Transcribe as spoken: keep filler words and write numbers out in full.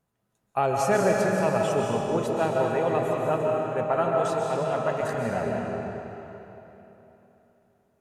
Al ser rechazada su propuesta, rodeó la ciudad preparándose para un ataque general.